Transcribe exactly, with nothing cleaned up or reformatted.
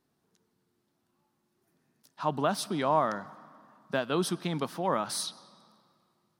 How blessed we are that those who came before us